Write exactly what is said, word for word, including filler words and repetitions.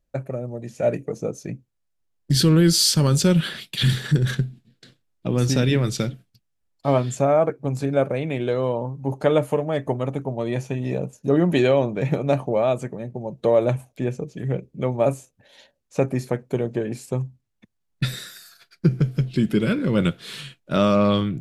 para memorizar y cosas así. Y solo es avanzar. Avanzar y Sí, avanzar. avanzar, conseguir la reina y luego buscar la forma de comerte como diez seguidas. Yo vi un video donde una jugada se comían como todas las piezas y fue lo más satisfactorio que he visto. Literal, bueno.